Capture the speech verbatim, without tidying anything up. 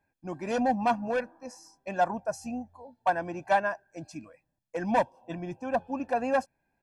No queremos más muertes en la Ruta cinco Panamericana en Chiloé. El M O P, el Ministerio de Obras Públicas, debe